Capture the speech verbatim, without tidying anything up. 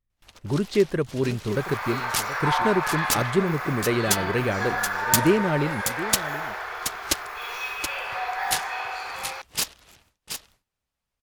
குருச்சேத்திர போரின் தொடக்கத்தில் கிருஷ்ணருக்கும் அர்ஜுனனுக்கும் இடையிலான உரையாடல் இதே நாளில்